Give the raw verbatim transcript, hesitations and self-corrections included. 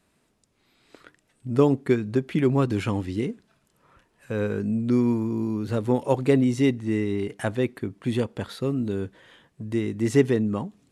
Donc, depuis le mois de janvier, euh, nous avons organisé des, avec plusieurs personnes euh, des, des événements